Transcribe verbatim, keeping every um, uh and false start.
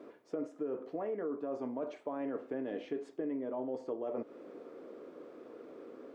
Since the planer does a much finer finish, it's spinning at almost eleven